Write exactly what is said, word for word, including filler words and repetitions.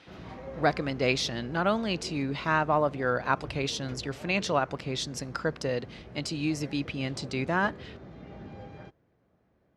recommendation, not only to have all of your applications, your financial applications encrypted, and to use a V P N to do that,